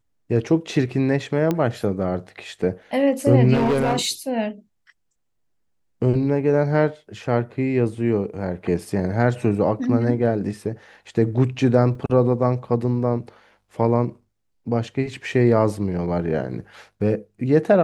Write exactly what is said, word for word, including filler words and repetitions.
Ya çok çirkinleşmeye başladı artık işte. Evet, evet, Önüne gelen yozlaştı. önüne gelen her şarkıyı yazıyor herkes. Yani her sözü Hı aklına ne hı. geldiyse işte Gucci'den, Prada'dan, kadından falan başka hiçbir şey yazmıyorlar yani. Ve yeter